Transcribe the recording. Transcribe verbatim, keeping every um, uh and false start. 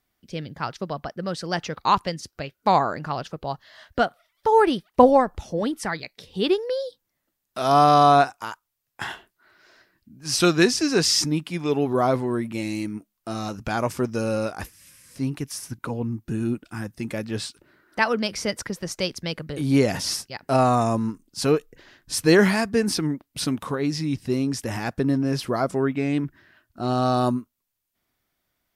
him in college football, but the most electric offense by far in college football. But forty-four points? Are you kidding me? Uh, I, so this is a sneaky little rivalry game. Uh, the battle for the, I think it's the Golden Boot. I think I just... That would make sense because the states make a boot. Yes. Yeah. Um. So, so there have been some some crazy things to happen in this rivalry game. Um.